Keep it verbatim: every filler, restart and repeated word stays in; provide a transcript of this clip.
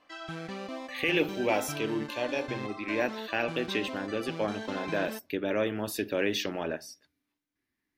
خیلی خوب است که روی کردت به مدیریت خلق چشماندازی قانع کننده است که برای ما ستاره شمال است.